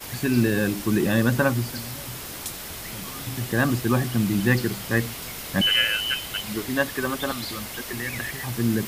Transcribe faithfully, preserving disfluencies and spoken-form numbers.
بس ال- الكلية يعني مثلا في الثانوية نفس الكلام، بس الواحد كان بيذاكر في ساعتها يعني. بيبقى في ناس كده مثلا بتبقى مش اللي هي الدحيحة في